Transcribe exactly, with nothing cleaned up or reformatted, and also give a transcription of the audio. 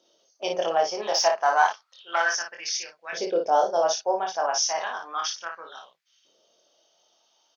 Entre la gent de certa edat, la desaparició quasi total de les pomes de la cera al nostre Rodal.